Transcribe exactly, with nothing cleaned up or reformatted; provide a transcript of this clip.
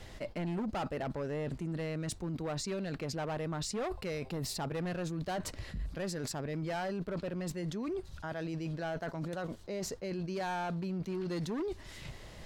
en lupa per a poder tindre més puntuació en el que és la baremació, que, que sabrem els resultats, res, els sabrem ja el proper mes de juny, ara li dic la data concreta, és el dia vint-i-u de juny,